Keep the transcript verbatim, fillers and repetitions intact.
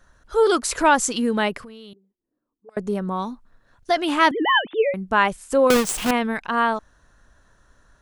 Who looks cross at you, my queen? Roared the Amal. Let me have him out here, and by Thor's hammer I'll...